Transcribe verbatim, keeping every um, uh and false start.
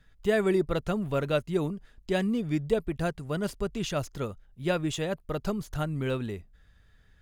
त्यावेळी प्रथम वर्गात येऊन त्यांनी विद्यापीठात वनस्पतिशास्त्र या विषयात प्रथम स्थान मिळवले.